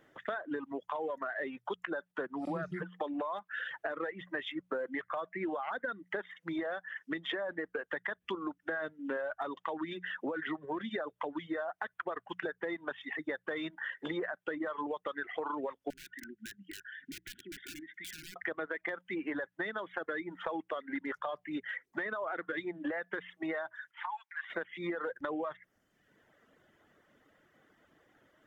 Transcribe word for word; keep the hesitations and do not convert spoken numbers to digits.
للمقاومة أي كتلة نواب حزب الله الرئيس نجيب ميقاتي، وعدم تسمية من جانب تكتل لبنان القوي والجمهورية القوية أكبر كتلتين مسيحيتين للتيار الوطني الحر والقوات اللبنانية. كما ذكرت إلى اثنين وسبعين صوتا لميقاتي، اثنين وأربعين لا تسمية، صوت السفير نواف